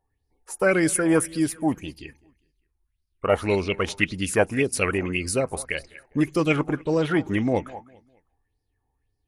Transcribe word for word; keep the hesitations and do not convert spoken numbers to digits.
Старые советские спутники. Прошло уже почти пятьдесят лет со времени их запуска, никто даже предположить не мог,